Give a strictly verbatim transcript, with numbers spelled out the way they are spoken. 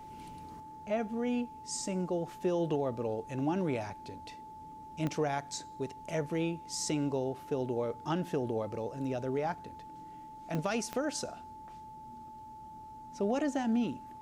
Every single filled orbital in one reactant interacts with every single filled or unfilled orbital in the other reactant, and vice versa. So what does that mean?